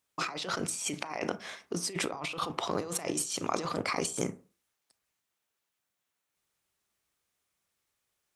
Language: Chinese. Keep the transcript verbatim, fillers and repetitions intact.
还是很期待的，就最主要是和朋友在一起嘛，就很开心。